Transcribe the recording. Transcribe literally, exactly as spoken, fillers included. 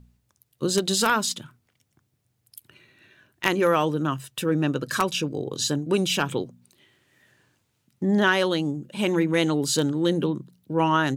It was a disaster. And you're old enough to remember the culture wars and Windshuttle nailing Henry Reynolds and Lyndall Ryan